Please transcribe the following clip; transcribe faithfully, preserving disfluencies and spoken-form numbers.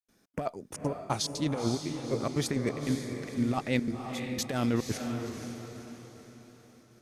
But for us, you know, we, obviously in, in, in down the road.